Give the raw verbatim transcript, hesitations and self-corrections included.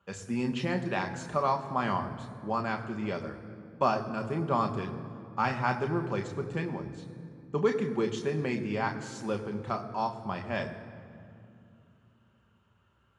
As the enchanted axe cut off my arms, one after the other. But, nothing daunted, I had them replaced with tin ones. The wicked witch then made the axe slip and cut off my head.